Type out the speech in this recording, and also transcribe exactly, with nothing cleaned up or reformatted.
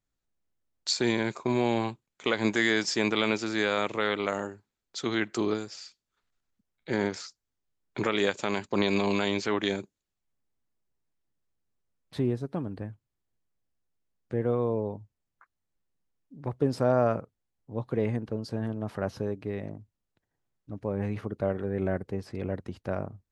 Sí, es como que la gente que siente la necesidad de revelar sus virtudes es, en realidad están exponiendo una inseguridad. Sí, exactamente. Pero vos pensás, vos crees entonces en la frase de que no podés disfrutar del arte si el artista